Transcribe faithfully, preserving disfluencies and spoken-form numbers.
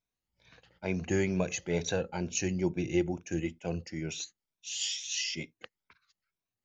I'm doing much better, and soon you'll be able to return to your shape.